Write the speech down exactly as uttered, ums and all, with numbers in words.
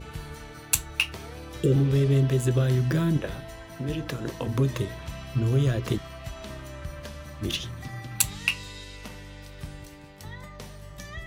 Omubebembezi ba Uganda Milton Obote niwe yategeka